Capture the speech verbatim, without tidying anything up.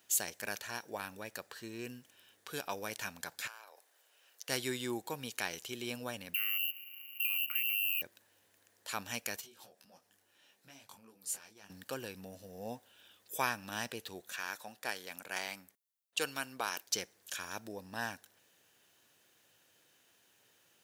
ใส่กระทะวางไว้กับพื้นเพื่อเอาไว้ทำกับข้าวแต่อยู่ๆก็มีไก่ที่เลี้ยงไว้ในทำให้กะทิหกหมดแม่ของลุงสายันก็เลยโมโหขว้างไม้ไปถูกขาของไก่อย่างแรงจนมันบาดเจ็บขาบวมมาก